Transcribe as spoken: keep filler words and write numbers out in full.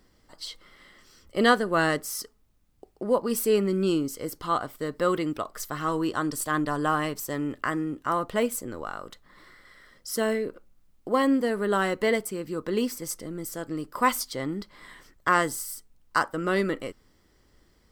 In other words, what we see in the news is part of the building blocks for how we understand our lives and, and our place in the world. So when the reliability of your belief system is suddenly questioned, as at the moment it